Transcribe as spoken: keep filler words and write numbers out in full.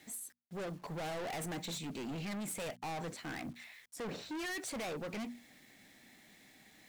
will grow as much as you do. You hear me say it all the time. So here today, we're going to